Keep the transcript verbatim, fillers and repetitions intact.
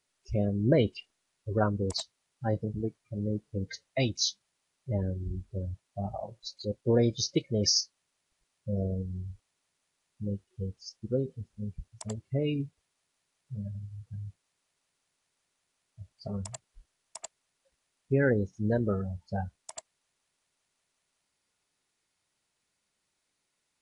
can make around it. I think we can make it eight. And uh, about the bridge thickness, um, make it three. I think it's okay. And, uh, sorry. Here is the number of the